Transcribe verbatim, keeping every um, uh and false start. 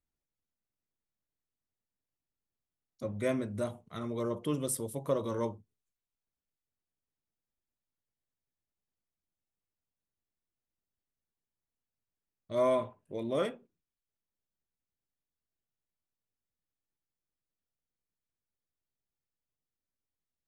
طب جامد ده، انا مجربتوش بس بفكر اجربه. اه والله.